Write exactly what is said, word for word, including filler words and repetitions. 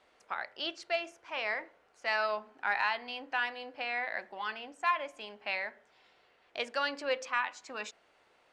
part. Each base pair, so our adenine thymine pair or guanine cytosine pair, is going to attach to a